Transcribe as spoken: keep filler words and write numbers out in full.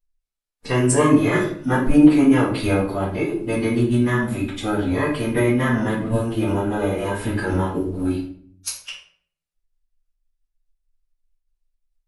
Tanzania, ma piny Kenya okiewo kode, bende nigi nam Victoria kendo en nam maduong'ie moloyo e Afrika ma Ugwe.